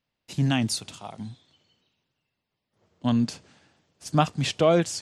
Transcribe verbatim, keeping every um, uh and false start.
hineinzutragen. Und es macht mich stolz,